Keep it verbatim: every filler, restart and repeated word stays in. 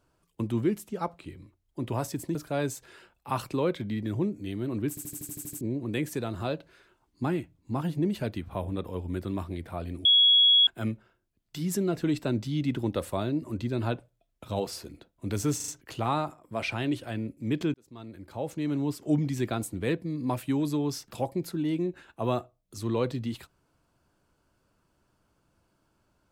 und du willst die abgeben und du hast jetzt nicht das Kreis acht Leute, die den Hund nehmen und willst und denkst dir dann halt, mei, mache ich, nehme ich halt die paar hundert Euro mit und mache in Italien. Ähm, die sind natürlich dann die, die drunter fallen und die dann halt raus sind. Und das ist klar wahrscheinlich ein Mittel, das man in Kauf nehmen muss, um diese ganzen Welpen-Mafiosos trocken zu legen. Aber so Leute, die ich